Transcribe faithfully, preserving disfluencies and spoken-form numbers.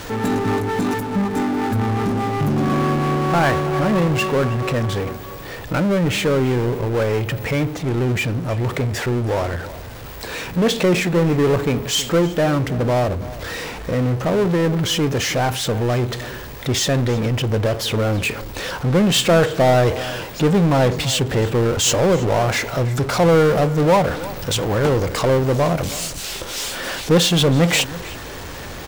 Hi, my name is Gordon McKenzie, and I'm going to show you a way to paint the illusion of looking through water. In this case, you're going to be looking straight down to the bottom, and you'll probably be able to see the shafts of light descending into the depths around you. I'm going to start by giving my piece of paper a solid wash of the color of the water, as it were, or the color of the bottom. This is a mixed